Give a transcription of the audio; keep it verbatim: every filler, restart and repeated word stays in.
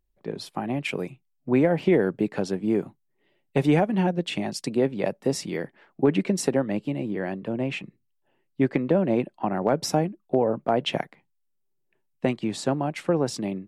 financially. We are here because of you. If you haven't had the chance to give yet this year, would you consider making a year-end donation? You can donate on our website or by check. Thank you so much for listening,